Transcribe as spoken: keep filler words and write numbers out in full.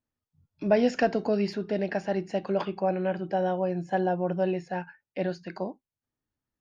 Bai eskatuko dizute nekazaritza ekologikoan onartuta dagoen salda bordelesa erosteko?